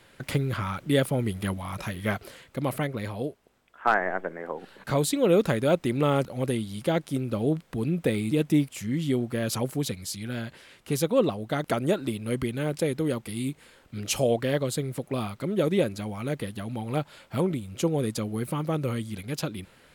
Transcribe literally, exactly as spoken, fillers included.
傾下呢一方面嘅話題嘅。咁啊 Frank 你好。係，阿Vin你好。頭先我哋都提到一點啦，我哋而家見到本地一啲主要嘅首府城市呢，其實嗰個樓價近一年裏邊呢，即係都有幾唔錯嘅一個升幅啦。咁有啲人就話呢，其實有望呢，響年中我哋就會翻翻到去二零一七年。